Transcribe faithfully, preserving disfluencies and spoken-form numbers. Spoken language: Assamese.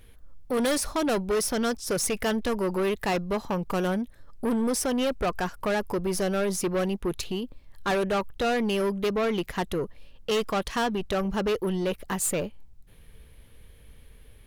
ঊনৈছ শ নব্বৈ চনত শশীকান্ত গগৈৰ কাব্য সংকলন উন্মোচনীয়ে প্ৰকাশ কৰা কবিজনৰ জীৱনী পুথি আৰু ডক্টৰ নেওগদেৱৰ লিখাতো এই কথা বিতংভাৱে উল্লেখ আছে।